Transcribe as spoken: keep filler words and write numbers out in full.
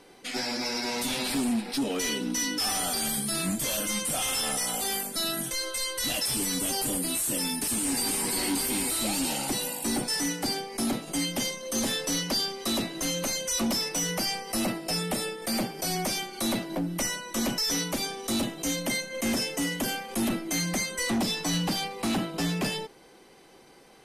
Join Amberta Latina consentida.